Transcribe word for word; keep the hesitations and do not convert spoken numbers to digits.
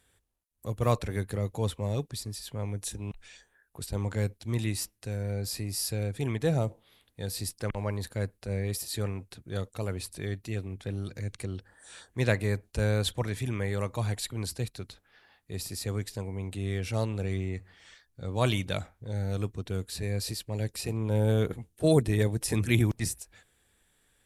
operaatoriga, kellega koos ma õppisin, siis ma mõtlesin kus temaga, et millist siis filmi teha ja siis tema mainis ka, et Eestis ei olnud ja Kalle vist ei teadnud veel hetkel midagi, et spordifilme ei ole kaheksakümnendast tehtud Eestis ja võiks nagu mingi žanri valida lõputööks ja siis ma läksin poodi ja võtsin riiulist